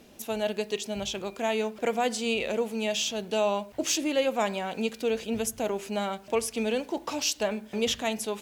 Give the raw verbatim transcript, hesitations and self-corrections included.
energetyczne naszego kraju prowadzi również do uprzywilejowania niektórych inwestorów na polskim rynku kosztem mieszkańców